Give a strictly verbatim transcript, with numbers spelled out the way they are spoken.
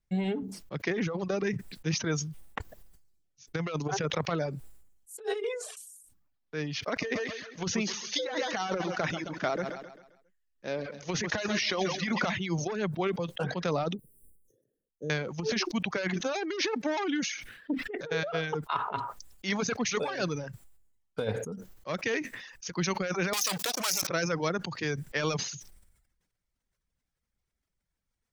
Uhum. Ok, joga um dado aí, destreza. Lembrando, você é atrapalhado. Seis. Seis. Ok, você enfia a cara no carrinho do cara. É, você cai no chão, vira o carrinho, voa rebolho pra todo quanto é lado. É, você escuta o cara gritando, ah, meus rebolhos! É, e você continua correndo, né? Certo. Ok, você continua correndo, já vai estar um pouco mais atrás agora, porque ela